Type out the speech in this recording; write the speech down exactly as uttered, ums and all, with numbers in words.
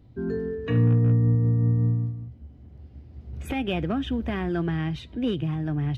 Szeged vasútállomás, végállomás.